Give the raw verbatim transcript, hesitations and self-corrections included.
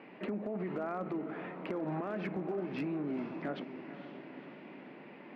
Aqui um convidado que é o Mágico Goldini.